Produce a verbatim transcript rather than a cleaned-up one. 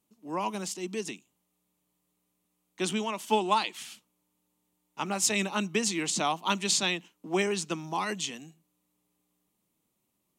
we're all going to stay busy because we want a full life. I'm not saying unbusy yourself. I'm just saying, where is the margin